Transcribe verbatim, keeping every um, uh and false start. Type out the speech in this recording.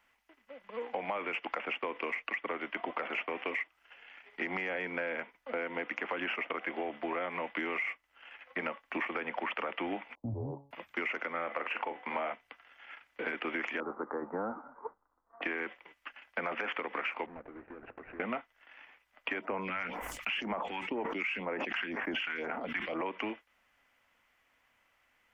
ομάδες του καθεστώτος, του στρατιωτικού καθεστώτος. Η μία είναι ε, με επικεφαλή στο στρατηγό Μπουράν, ο οποίος είναι από του Σουδανικού στρατού, ο οποίος έκανε ένα πραξικόπημα ε, το δύο χιλιάδες δεκαεννιά και ένα δεύτερο πραξικόπημα το δύο χιλιάδες είκοσι ένα, και τον ε, σύμμαχό του, ο οποίος σήμερα έχει εξελιχθεί σε αντίπαλό του,